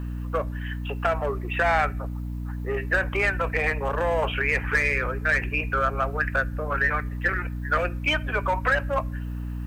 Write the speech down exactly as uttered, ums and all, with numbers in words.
se está movilizando. Eh, yo entiendo que es engorroso y es feo y no es lindo dar la vuelta a todo León. Yo lo entiendo y lo comprendo,